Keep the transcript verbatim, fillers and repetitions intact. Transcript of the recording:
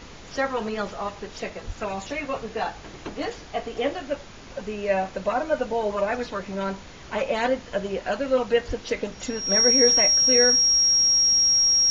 several meals off the chicken. So I'll show you what we've got. This, at the end of the the uh, the bottom of the bowl, what I was working on, I added uh, the other little bits of chicken to. Remember, here's that clear